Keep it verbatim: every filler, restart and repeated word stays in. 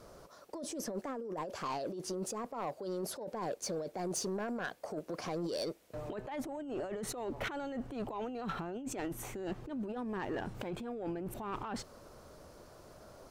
过去从大陆来台，历经家暴、婚姻挫败，成为单亲妈妈，苦不堪言。我带着我女儿的时候，看到那地瓜，我女儿很想吃，那不要买了，改天我们花二十。